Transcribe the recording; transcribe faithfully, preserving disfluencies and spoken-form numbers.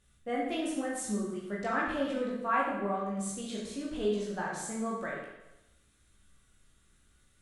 Then things went smoothly, for Don Pedro defied the world in a speech of two pages without a single break.